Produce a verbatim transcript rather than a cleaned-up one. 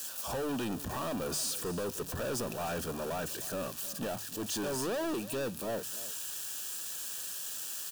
holding promise for both the present life and the life to come. Yeah, which is a really good book.